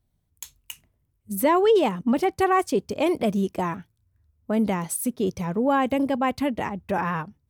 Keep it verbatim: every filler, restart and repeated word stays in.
Zawiya matattara ce ta 'yan ɗariƙa, wanda suke taruwa don gabatar da addu'a.